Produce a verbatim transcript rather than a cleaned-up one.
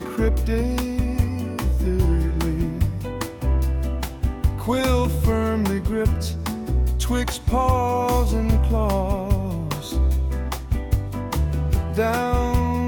Cryptically, quill firmly gripped twixt paws and claws, down